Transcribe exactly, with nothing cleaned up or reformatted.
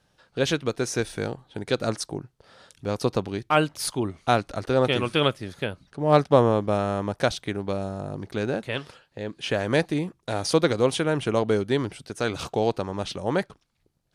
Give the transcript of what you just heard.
רשת בתי ספר, שנקראת אלט סקול, בארצות הברית. אלט סקול. אלט, אלטרנטיב. כן, אלטרנטיב, כן. כמו אלט במקש, כאילו, במקלדת. כן. שהאמת היא, הסוד הגדול שלהם, שלא הרבה יודעים, הם פשוט יצא לי לחקור אותם ממש לעומק,